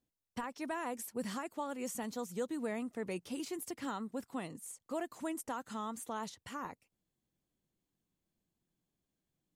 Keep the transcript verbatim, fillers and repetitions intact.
Pack your bags with high-quality essentials you'll be wearing for vacations to come with Quince. Go to quince dot com slash pack